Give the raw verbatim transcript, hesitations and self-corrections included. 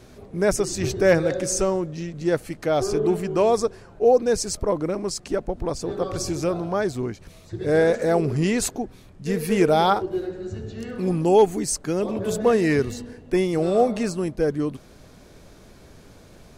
nessa cisterna que são de, de eficácia duvidosa ou nesses programas que a população está precisando mais hoje. É, é um risco de virar um novo escândalo dos banheiros. Tem O N Gs no interior do